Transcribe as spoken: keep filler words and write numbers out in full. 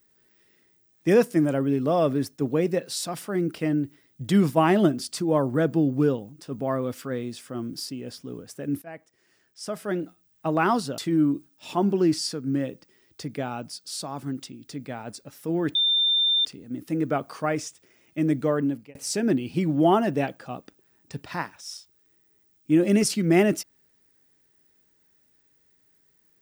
The other thing that I really love is the way that suffering can do violence to our rebel will, to borrow a phrase from C S Lewis. That in fact, suffering allows us to humbly submit to God's sovereignty, to God's authority. I mean, think about Christ in the Garden of Gethsemane. He wanted that cup to pass. You know, in his humanity,